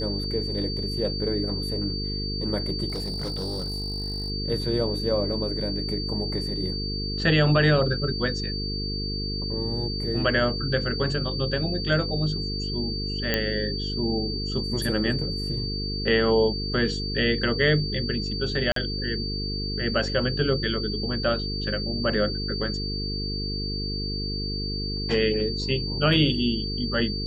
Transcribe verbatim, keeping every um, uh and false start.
digamos que es en electricidad, pero digamos en, en maqueticas, en protoboards. Eso, digamos, lleva a lo más grande que como que sería. Sería un variador de frecuencia. Ok. Un variador de frecuencia. No, no tengo muy claro cómo es su, su, eh, su, su funcionamiento. Sí. Eh, o, pues eh, creo que en principio sería eh, eh, básicamente lo que, lo que tú comentabas, será como un variador de frecuencia. Eh, sí, no, y, y, y, y